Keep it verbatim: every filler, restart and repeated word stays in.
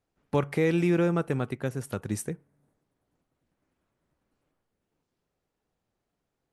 ¿Por qué el libro de matemáticas está triste?